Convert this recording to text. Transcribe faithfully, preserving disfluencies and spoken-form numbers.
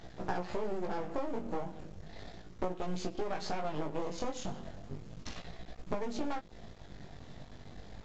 al gel hidroalcohólico, porque ni siquiera saben lo que es eso. Por encima